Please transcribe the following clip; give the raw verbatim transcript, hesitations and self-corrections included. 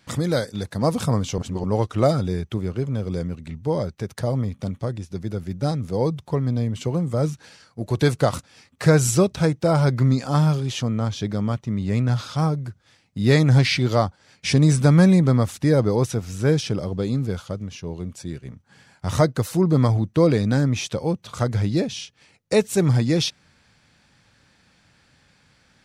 מחמיא לכמה וכמה משורשים, לא רק לה, לטוביה ריבנר, לאמיר גלבוע, טט קרמי, טן פגיס, דוד אבידן, ועוד כל מיני משוררים, ואז הוא כותב כך, כזאת הייתה הגמיעה הראשונה שגמתי מיין החג, יין השירה, שנזדמן לי במפתיע באוסף זה של ארבעים ואחד משוררים צעירים. החג כפול במהותו לעיניים משתאות, חג היש, עצם היש,